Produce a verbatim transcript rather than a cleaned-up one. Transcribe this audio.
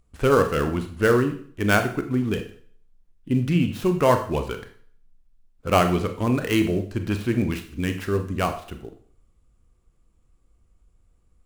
The thoroughfare was very inadequately lit. Indeed, so dark was it, that I was unable to distinguish the nature of the obstacle.